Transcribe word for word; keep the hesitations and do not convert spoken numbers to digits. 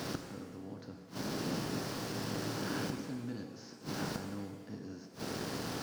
the water. It's in minutes. I know it is